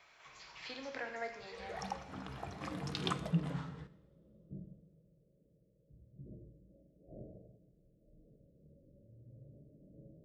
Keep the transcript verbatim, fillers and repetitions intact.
Фильмы про наводнения.